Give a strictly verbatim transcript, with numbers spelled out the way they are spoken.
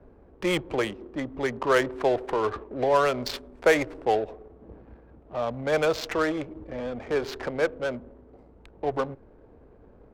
deeply, deeply grateful for Lauren's faithful uh, ministry and his commitment over